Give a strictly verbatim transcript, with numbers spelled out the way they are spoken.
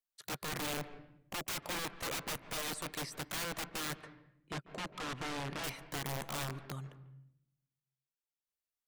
Skakaria, kuka koetti opettaja sukista kantapäät ja kuka vei rehtorin auton?